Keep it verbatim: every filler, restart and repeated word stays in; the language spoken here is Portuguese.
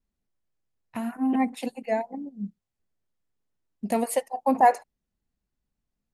Ah, que legal. Então você tem contato